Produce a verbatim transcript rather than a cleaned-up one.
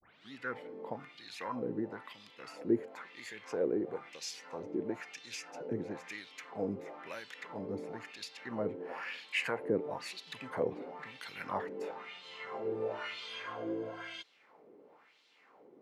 Wieder kommt die Sonne, wieder kommt das Licht. Ich erzähle eben, dass, dass die Licht ist, existiert und bleibt. Und das Licht ist immer stärker als dunkel, dunkle Nacht.